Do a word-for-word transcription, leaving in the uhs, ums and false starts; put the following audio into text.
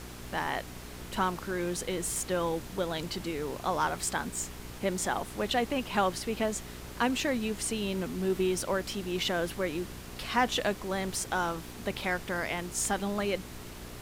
that Tom Cruise is still willing to do a lot of stunts himself, which I think helps, because I'm sure you've seen movies or T V shows where you catch a glimpse of the character and suddenly it